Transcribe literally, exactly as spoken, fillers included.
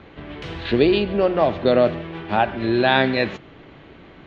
Schweden und Novgorod hatten lange Zeit